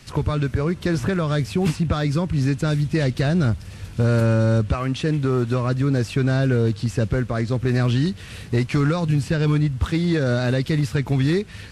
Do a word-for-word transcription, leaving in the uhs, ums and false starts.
Parce qu'on parle de perruques, quelle serait leur réaction si par exemple ils étaient invités à Cannes euh, par une chaîne de, de radio nationale euh, qui s'appelle par exemple Énergie, et que lors d'une cérémonie de prix euh, à laquelle ils seraient conviés,